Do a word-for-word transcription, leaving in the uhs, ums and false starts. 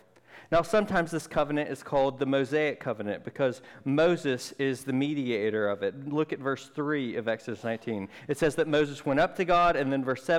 Now, sometimes this covenant is called the Mosaic covenant because Moses is the mediator of it. Look at verse three of Exodus nineteen. It says that Moses went up to God, and then verse seven